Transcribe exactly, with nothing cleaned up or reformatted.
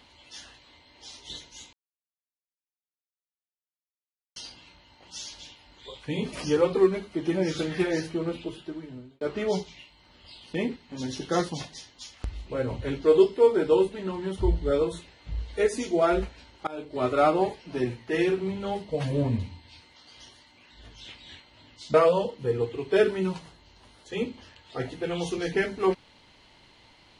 ¿Sí? Y el otro único que tiene diferencia es que uno es positivo y uno es negativo. ¿Sí? En este caso. Bueno, el producto de dos binomios conjugados es igual al cuadrado del término común dado del otro término. ¿Sí? Aquí tenemos un ejemplo.